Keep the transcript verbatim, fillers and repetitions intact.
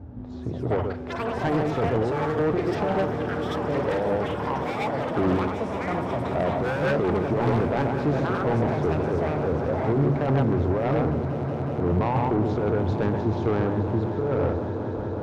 See what saints of the Lord is the John the Baptist promise of him coming as well, the remarkable circumstances surrounding his birth.